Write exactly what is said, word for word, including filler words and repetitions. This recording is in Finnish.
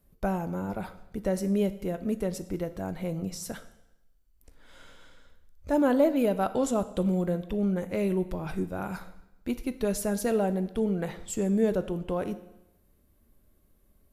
päämäärä. Pitäisi miettiä, miten se pidetään hengissä. Tämä leviävä osattomuuden tunne ei lupaa hyvää. Pitkittyessään sellainen tunne syö myötätuntoa it-